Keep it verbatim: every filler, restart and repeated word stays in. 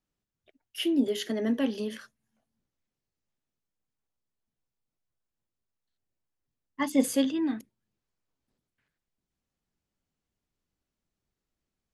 Aucune idée, je connais même pas le livre. Ah, c'est Céline.